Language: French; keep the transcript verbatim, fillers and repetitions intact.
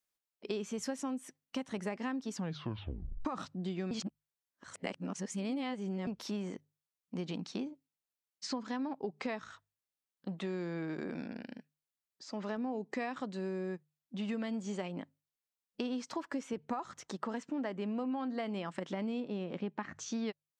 Et ces soixante-quatre hexagrammes qui sont les portes du Yom Kippur des Jenkins sont vraiment au cœur de sont vraiment au cœur de du Human Design. Et il se trouve que ces portes qui correspondent à des moments de l'année, en fait, l'année est répartie